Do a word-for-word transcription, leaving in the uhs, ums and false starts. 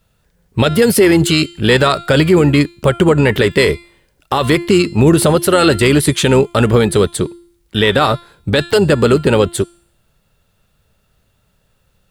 మద్యం సేవించి లేదా కలిగి ఉండి పట్టుబడినట్లయితే ఆ వ్యక్తి మూడు సంవత్సరాల జైలు శిక్షను అనుభవించవచ్చు లేదా బెత్తం దెబ్బలు తినవచ్చు.